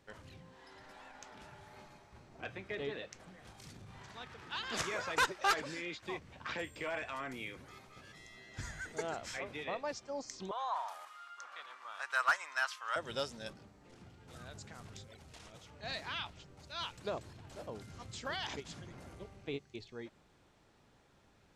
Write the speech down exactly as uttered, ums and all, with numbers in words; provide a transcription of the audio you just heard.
I think I did it. Like the ah! Yes, I, I managed to. I got it on you. Uh, I did why it. Why am I still small? Okay, never mind. That lightning lasts forever, doesn't it? Yeah, that's compensating too much. Hey, ow! Stop! No, no. I'm trapped! Don't face rate.